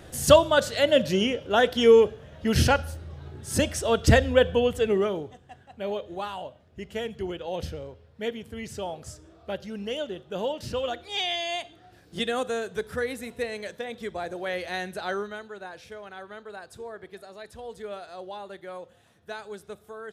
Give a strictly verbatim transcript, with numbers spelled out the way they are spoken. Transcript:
So much energy, like you you shot six or ten Red Bulls in a row. Now, wow, he can't do it all show. Maybe three songs, but you nailed it. The whole show, like, yeah. You know, the, the crazy thing, thank you, by the way, and I remember that show and I remember that tour because, as I told you a, a while ago, that was the first